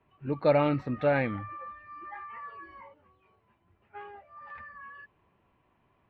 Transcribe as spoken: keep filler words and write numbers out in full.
Look around sometime.